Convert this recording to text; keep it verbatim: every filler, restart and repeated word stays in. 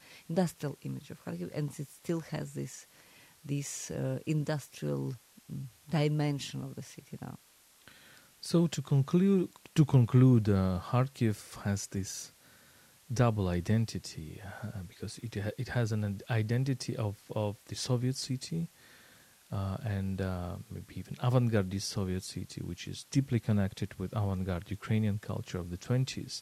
industrial image of Kharkiv, and it still has this this uh, industrial dimension of the city now. So to conclude, to conclude, uh, Kharkiv has this double identity uh, because it ha- it has an identity of, of the Soviet city uh, and uh, maybe even avant-garde Soviet city, which is deeply connected with avant-garde Ukrainian culture of the twenties.